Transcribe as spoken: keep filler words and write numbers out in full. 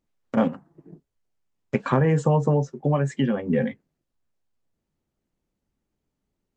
うん。で、カレーそもそもそこまで好きじゃないんだよね。